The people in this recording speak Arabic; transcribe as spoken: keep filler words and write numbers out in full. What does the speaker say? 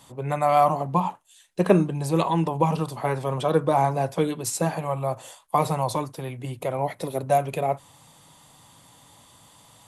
بان انا اروح البحر. ده كان بالنسبه لي انضف بحر شفته في حياتي. فانا مش عارف بقى هل هتفاجئ بالساحل ولا خلاص انا وصلت للبيك. انا رحت الغردقه قبل كده.